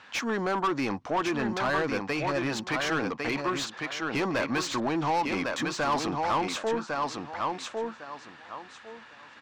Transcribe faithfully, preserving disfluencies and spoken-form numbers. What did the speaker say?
Do you remember the imported entire that they had his picture in the papers? Him that Mister Windhall gave two thousand pounds for? Two thousand pounds for?